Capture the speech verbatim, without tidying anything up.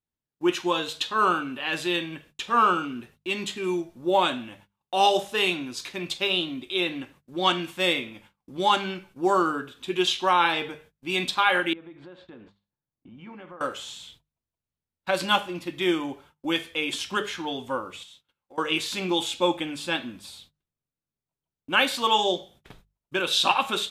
which was turned, as in turned, into one. All things contained in one thing. One word to describe the entirety of existence. Universe. Has nothing to do with a scriptural verse or a single spoken sentence. Nice little bit of sophistry